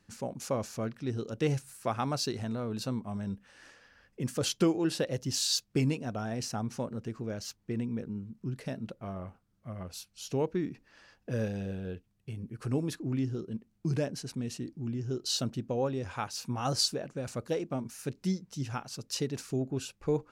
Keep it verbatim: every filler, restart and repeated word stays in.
form for folkelighed, og det for ham at se handler jo ligesom om en, en forståelse af de spændinger, der er i samfundet. Det kunne være spænding mellem udkant og, og storby, øh, en økonomisk ulighed, en uddannelsesmæssig ulighed, som de borgerlige har meget svært ved at få greb om, fordi de har så tæt et fokus på